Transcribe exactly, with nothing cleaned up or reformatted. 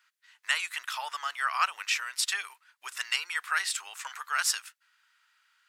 Now you can call them on your auto insurance, too, with the Name Your Price tool from Progressive.